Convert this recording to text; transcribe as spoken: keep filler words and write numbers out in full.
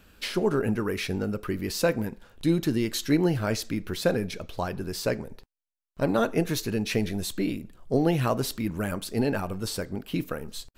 shorter in duration than the previous segment due to the extremely high speed percentage applied to this segment. I'm not interested in changing the speed, only how the speed ramps in and out of the segment keyframes.